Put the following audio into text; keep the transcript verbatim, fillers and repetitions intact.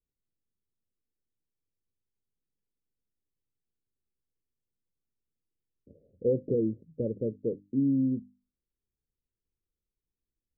Ok, perfecto. Y